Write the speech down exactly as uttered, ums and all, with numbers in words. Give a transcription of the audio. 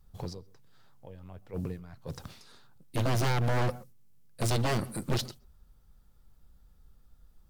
okozott olyan nagy problémákat. Igazából ez egy olyan, most